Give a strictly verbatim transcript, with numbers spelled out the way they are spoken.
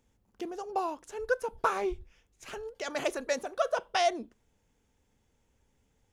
แกไม่ต้องบอกฉันก็จะไปฉันแกไม่ให้ฉันเป็นฉันก็จะเป็น